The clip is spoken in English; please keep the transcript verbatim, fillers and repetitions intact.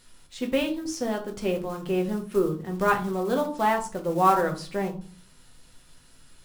She bade him sit at the table and gave him food, and brought him a little flask of the water of strength.